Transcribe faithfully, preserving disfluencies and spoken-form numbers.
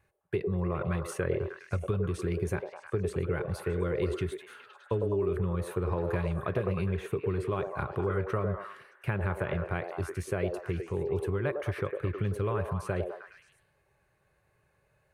bit more like maybe say a Bundesliga's at, Bundesliga atmosphere where it is just a wall of noise for the whole game. I don't think English football is like that, but where a drum can have that impact is to say to people, or to electroshock people into life and say,